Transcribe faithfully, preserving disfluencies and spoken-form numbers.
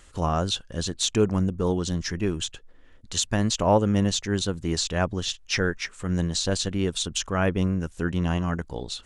clause, as it stood when the bill was introduced, dispensed all the ministers of the established church from the necessity of subscribing the thirty-nine articles.